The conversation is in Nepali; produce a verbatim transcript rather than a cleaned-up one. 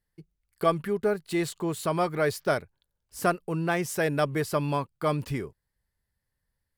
कम्प्युटर चेसको समग्र स्तर सन् उन्नाइस सय नब्बेसम्म कम थियो।